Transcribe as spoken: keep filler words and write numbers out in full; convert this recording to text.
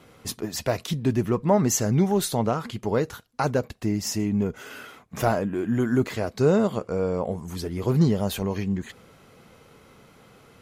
c'est pas un kit de développement, mais c'est un nouveau standard qui pourrait être adapté. C'est une, enfin, le, le, le créateur, euh, on, vous allez y revenir hein, sur l'origine du créateur.